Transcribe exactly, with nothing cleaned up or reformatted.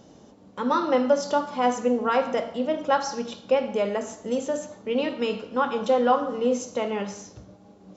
Among members talk has been rife that even clubs which get their leases renewed may not enjoy long lease tenures.